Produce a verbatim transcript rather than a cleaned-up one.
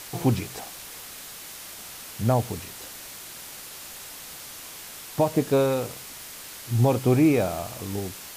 fugit. N-au fugit. Poate că mărturia lui